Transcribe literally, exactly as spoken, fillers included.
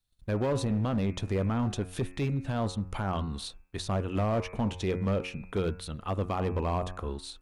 There was in money to the amount of fifteen thousand pounds, beside a large quantity of merchant goods and other valuable articles.